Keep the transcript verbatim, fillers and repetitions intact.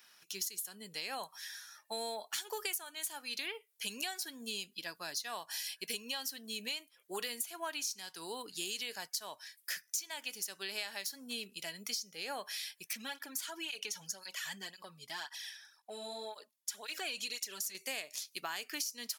느낄 수 있었는데요. 어, 한국에서는 사위를 백년손님이라고 하죠. 이 백년손님은 오랜 세월이 지나도 예의를 갖춰 극진하게 대접을 해야 할 손님이라는 뜻인데요. 그만큼 사위에게 정성을 다한다는 겁니다. 어, 저희가 얘기를 들었을 때 이 마이클 씨는